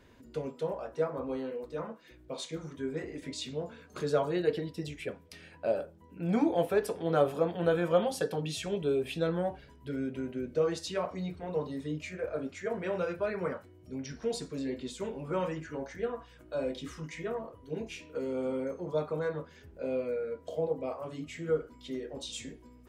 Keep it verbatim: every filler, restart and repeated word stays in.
dans le temps, à terme, à moyen et long terme, parce que vous devez effectivement préserver la qualité du cuir. Euh, nous, en fait, on, a vraiment, on avait vraiment cette ambition de finalement de, de, de, d'investir uniquement dans des véhicules avec cuir, mais on n'avait pas les moyens. Donc du coup, on s'est posé la question, on veut un véhicule en cuir, euh, qui est full cuir, donc euh, on va quand même euh, prendre bah, un véhicule qui est en tissu.